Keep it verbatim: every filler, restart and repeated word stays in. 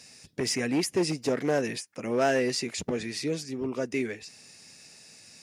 Especialistes i jornades, trobades i exposicions divulgatives.